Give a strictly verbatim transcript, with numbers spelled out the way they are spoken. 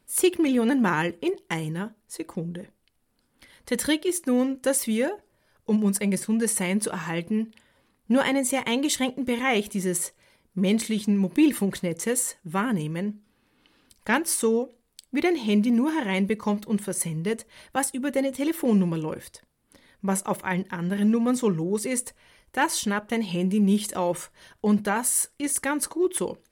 zig Millionen Mal in einer Sekunde. Der Trick ist nun, dass wir, um uns ein gesundes Sein zu erhalten, nur einen sehr eingeschränkten Bereich dieses menschlichen Mobilfunknetzes wahrnehmen, ganz so, wie dein Handy nur hereinbekommt und versendet, was über deine Telefonnummer läuft. Was auf allen anderen Nummern so los ist, das schnappt dein Handy nicht auf. Und das ist ganz gut so,